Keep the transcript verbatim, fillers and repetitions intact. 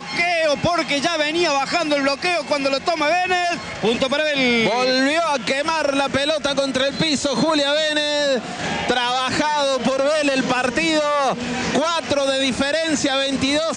Porque ya venía bajando el bloqueo cuando lo toma Bennett. Punto para él. Volvió a quemar la pelota contra el piso Julia Bennett. Trabajado por Bell el partido. cuatro de diferencia, veintidós